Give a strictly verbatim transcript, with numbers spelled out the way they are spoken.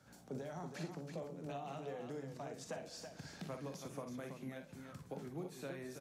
But there are people who don't know how they're doing five steps. I've had lots of fun making it. What we would say is